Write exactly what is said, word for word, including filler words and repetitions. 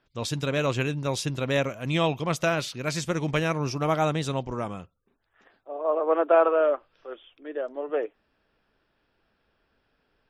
del Centre Verd, el gerent del Centre Verd. Aniol, com estàs? Gràcies per acompanyar-nos una vegada més en el programa. Hola, bona tarda. Doncs pues mira, molt bé.